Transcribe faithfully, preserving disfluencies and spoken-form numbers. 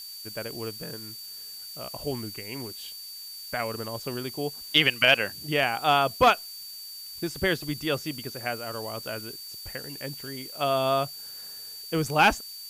that it would have been uh, a whole new game, which that would have been also really cool. Even better. Yeah, uh, but this appears to be D L C because it has Outer Wilds as its parent entry. Uh, it was last